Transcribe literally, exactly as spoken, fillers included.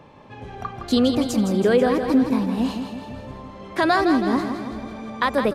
君たちもいろいろあったみたいね。構わないわ。後で